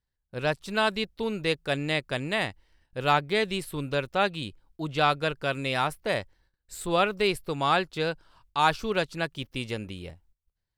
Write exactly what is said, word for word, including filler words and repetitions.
रचना दी धुन दे कन्नै-कन्नै रागै दी सुंदरता गी उजागर करने आस्तै स्वर दे इस्तेमाल च आशुरचना कीती जंदी ऐ।